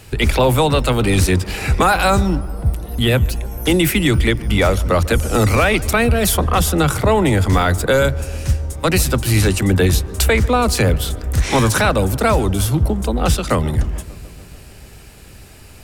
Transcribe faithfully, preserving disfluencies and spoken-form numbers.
Ik geloof wel dat er wat in zit. Maar um, je hebt in die videoclip die je uitgebracht hebt... een rij, treinreis van Assen naar Groningen gemaakt. Uh, wat is het dan precies dat je met deze twee plaatsen hebt? Want het gaat over trouwen, dus hoe komt dan Assen-Groningen?